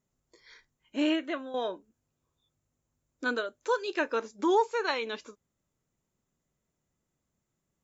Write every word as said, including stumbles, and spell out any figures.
えー、でも、なんだろう、とにかく私、同世代の人、